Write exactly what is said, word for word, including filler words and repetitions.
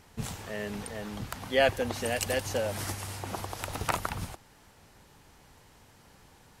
And and you have to understand that that's a